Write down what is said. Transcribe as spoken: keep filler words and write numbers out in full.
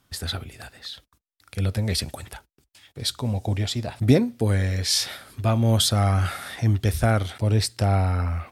estas habilidades. Que lo tengáis en cuenta. Es como curiosidad. Bien, pues vamos a empezar por esta